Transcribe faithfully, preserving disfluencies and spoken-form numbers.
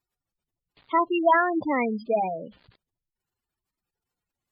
Happy Valentine's Day!